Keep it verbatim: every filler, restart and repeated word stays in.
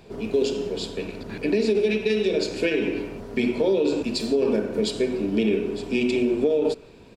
He goes to prospecting. And this is a very dangerous trade because it's more than prospecting minerals. It involves